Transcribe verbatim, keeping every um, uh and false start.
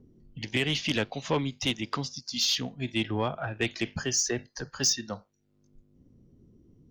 Il vérifie la conformité des constitutions et des lois avec les préceptes précédents.